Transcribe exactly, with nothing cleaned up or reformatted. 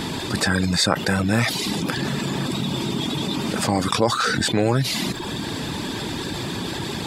We're tailing the sack down there at five o'clock this morning.